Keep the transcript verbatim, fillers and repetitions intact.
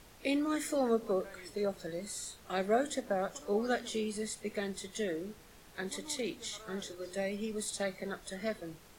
In my former book, Theophilus, I wrote about all that Jesus began to do and to teach until the day he was taken up to heaven.